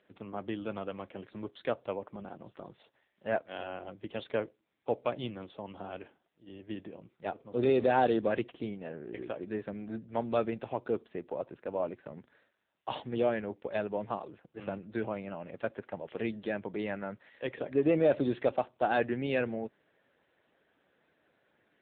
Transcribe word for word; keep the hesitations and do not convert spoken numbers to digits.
de här bilderna där man kan liksom uppskatta vart man är någonstans. Ja. Eh, vi kanske ska poppa in en sån här i videon. Ja, och det, det här är ju bara riktlinjer. Exakt. Det är som, man behöver inte haka upp sig på att det ska vara liksom, ah, men jag är nog på elva och en halv. Mm. Du har ingen aning. Fettet kan vara på ryggen, på benen. Exakt. Det, det är mer för att du ska fatta, är du mer mot